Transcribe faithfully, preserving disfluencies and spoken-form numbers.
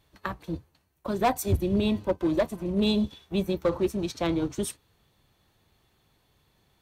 happy, because that is the main purpose, that is the main reason for creating this channel, to